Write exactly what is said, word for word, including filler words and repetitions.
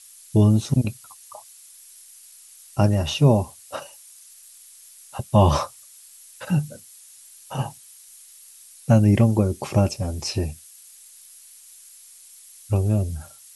원숭이. 아니야, 쉬워. 어, 나는 이런 거에 굴하지 않지. 그러면